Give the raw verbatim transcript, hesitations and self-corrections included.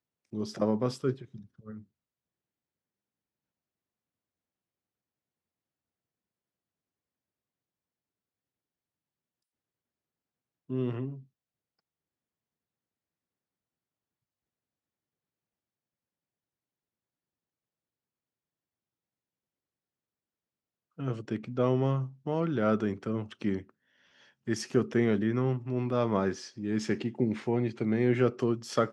Gostava bastante aquele forno. Uhum. Ah, vou ter que dar uma uma olhada então, porque esse que eu tenho ali não não dá mais. E esse aqui com fone também eu já tô de saco